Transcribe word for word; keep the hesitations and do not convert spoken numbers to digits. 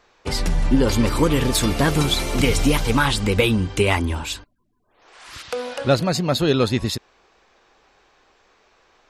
Los mejores resultados desde hace más de veinte años. Las máximas hoy en los diecisiete.